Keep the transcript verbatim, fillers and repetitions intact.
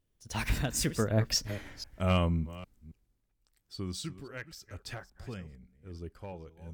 to talk about Super X. Um, so the Super X attack plane, as they call it, and